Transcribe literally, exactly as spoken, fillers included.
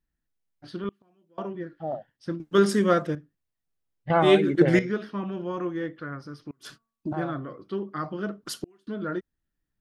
Natural form of war हो गया। हाँ सिंपल सी बात है, हाँ ये एक तो है लीगल फॉर्म ऑफ वॉर हो गया एक तरह से स्पोर्ट्स, ठीक है हाँ ना। तो आप अगर स्पोर्ट्स में लड़े